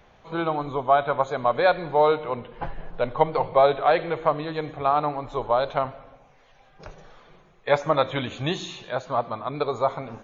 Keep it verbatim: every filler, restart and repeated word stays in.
Ausbildung und so weiter, was ihr mal werden wollt, und dann kommt auch bald eigene Familienplanung und so weiter. Erstmal natürlich nicht, erstmal hat man andere Sachen im